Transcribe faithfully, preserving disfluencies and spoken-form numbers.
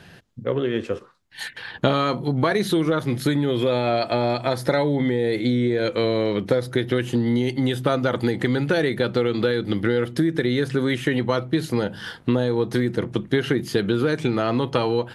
Добрый вечер. Бориса ужасно ценю за остроумие и, так сказать, очень нестандартные комментарии, которые он дает, например, в Твиттере. Если вы еще не подписаны на его Твиттер, подпишитесь обязательно, оно того